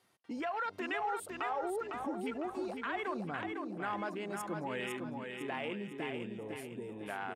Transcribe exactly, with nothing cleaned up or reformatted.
Y ahora tenemos, tenemos a un Huggy Wuggy Iron Man. Iron Man. No, más bien es como, es como el, la élite de, de la